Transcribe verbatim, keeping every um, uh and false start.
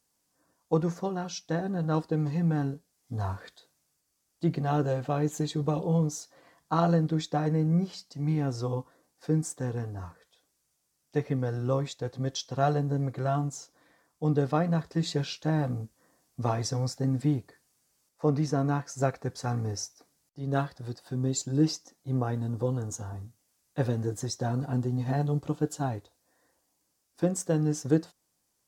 O du voller Sternen auf dem Himmel, Nacht. Die Gnade erweist sich über uns allen durch deine nicht mehr so finstere Nacht. Der Himmel leuchtet mit strahlendem Glanz und der weihnachtliche Stern weise uns den Weg. Von dieser Nacht sagt der Psalmist, die Nacht wird für mich Licht in meinen Wohnen sein. Er wendet sich dann an den Herrn und prophezeit. Finsternis wird